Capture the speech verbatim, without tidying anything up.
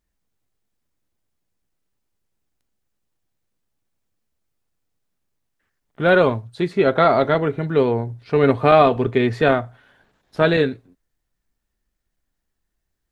Claro, sí, sí, acá, acá por ejemplo, yo me enojaba porque decía, salen